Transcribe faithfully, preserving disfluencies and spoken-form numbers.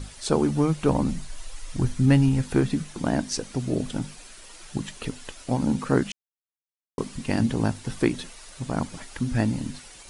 So we worked on, with many a furtive glance at the water, which kept on encroaching, but began to lap the feet of our black companions.